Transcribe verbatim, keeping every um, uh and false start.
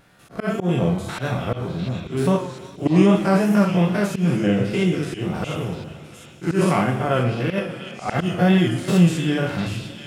활동이 너무 가장 많았거든요. 그래서 공연파 생산권 할 수 있는 은행은 케이비가 제일 많았던 거죠. 그래서 아미파라는 게 아미파의 이천이십일 년 당시